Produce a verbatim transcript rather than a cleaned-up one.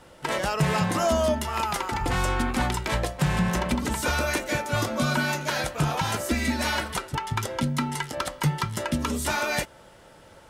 Llegaron las bromas. Tú sabes que Tromboranga es pa' vacilar. Tú sabes.